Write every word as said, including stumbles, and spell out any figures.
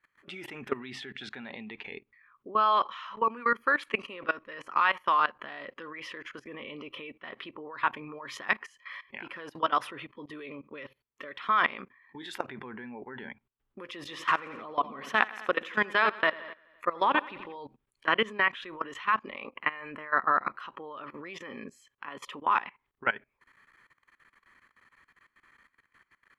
do you think the research is going to indicate? Well, when we were first thinking about this, I thought that the research was going to indicate that people were having more sex, yeah. because what else were people doing with their time? We just thought people were doing what we're doing. Which is just having a lot more sex. But it turns out that for a lot of people, that isn't actually what is happening, and there are a couple of reasons as to why. Right.